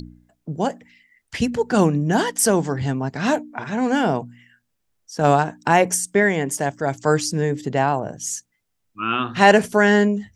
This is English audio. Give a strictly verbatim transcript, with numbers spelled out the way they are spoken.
what people go nuts over him. Like, I, I don't know. So I, I experienced after I first moved to Dallas. Wow. Had a friend